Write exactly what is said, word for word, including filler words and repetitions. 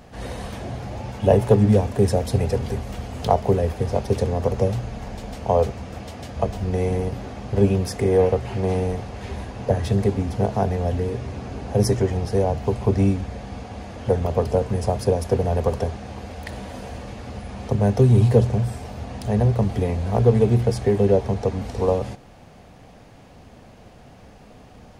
Life कभी भी आपके हिसाब से नहीं चलती, आपको लाइफ के हिसाब से चलना पड़ता है और अपने ड्रीम्स के और अपने पैशन के बीच में आने वाले हर सिचुएशन से आपको खुद ही लड़ना पड़ता है, अपने हिसाब से रास्ते बनाने पड़ते हैं। तो मैं तो यही करता हूँ। I never complain. हाँ, कभी कभी फ्रस्ट्रेट हो जाता हूँ, तब थोड़ा